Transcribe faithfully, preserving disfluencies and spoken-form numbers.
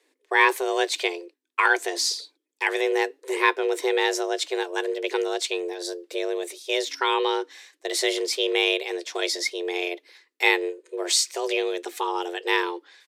Wrath of the Lich King, Arthas, everything that happened with him as a Lich King that led him to become the Lich King, that was dealing with his trauma, the decisions he made, and the choices he made, and we're still dealing with the fallout of it now.